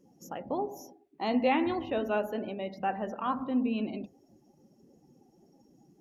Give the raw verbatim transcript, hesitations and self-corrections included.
cycles. And Daniel shows us an image that has often been in